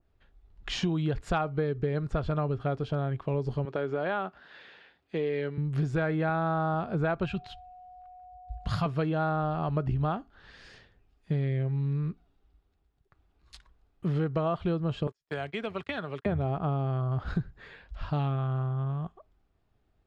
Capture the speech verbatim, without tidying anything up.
כשהוא יצא באמצע השנה או בתחילת השנה, אני כבר לא זוכר מתי זה היה, וזה היה, זה היה פשוט חוויה מדהימה. וברח לי עוד מה שרציתי להגיד, אבל כן, אבל כן,